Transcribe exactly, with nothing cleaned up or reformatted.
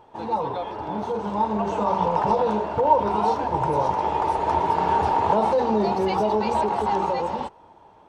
Myślę, że mamy już tam prawie połowę zawodników była. Następnych zawodników, którzy zawodników.